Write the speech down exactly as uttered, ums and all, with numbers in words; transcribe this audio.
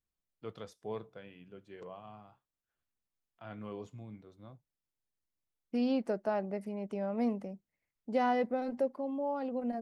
lo transporta y lo lleva a, a nuevos mundos, ¿no? Sí, total, definitivamente. Ya de pronto como algunas